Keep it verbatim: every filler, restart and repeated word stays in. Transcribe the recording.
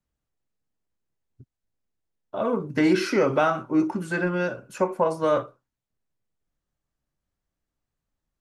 Abi değişiyor. Ben uyku düzenimi çok fazla